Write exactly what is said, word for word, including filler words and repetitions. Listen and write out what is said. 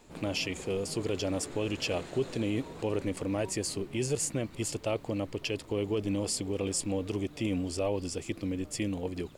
naših sugrađana s područja Kutine i povratne informacije su izvrsne. Isto tako na početku ove godine osigurali smo drugi tim u Zavodu za hitnu medicinu ovdje u